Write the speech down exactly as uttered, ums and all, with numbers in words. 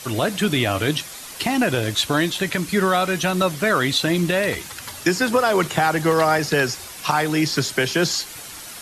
led to the outage, Canada experienced a computer outage on the very same day. This is what I would categorize as highly suspicious.